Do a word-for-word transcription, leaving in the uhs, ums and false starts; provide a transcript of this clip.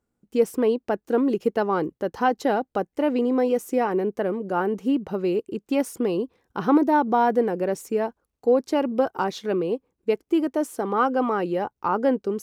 इत्यस्मै पत्रं लिखितवान् तथा च पत्रविनिमयस्य अनन्तरं गान्धी भवे इत्यस्मै अहमदाबाद नगरस्य कोचरब आश्रमे व्यक्तिगत समागमाय आगन्तुं